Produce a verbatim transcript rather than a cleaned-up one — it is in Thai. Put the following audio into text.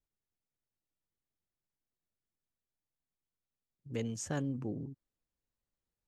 เบนซันบู